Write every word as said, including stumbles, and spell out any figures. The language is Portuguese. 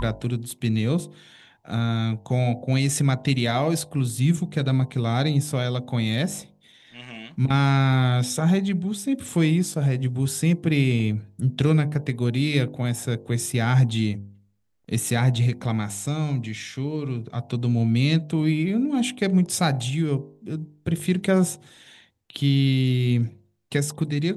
fratura dos pneus, uh, com, com esse material exclusivo que é da McLaren e só ela conhece. Uhum. Mas a Red Bull sempre foi isso, a Red Bull sempre entrou na categoria com, essa, com esse ar de, esse ar de reclamação, de choro a todo momento, e eu não acho que é muito sadio, eu, eu prefiro que as, que, que a escuderia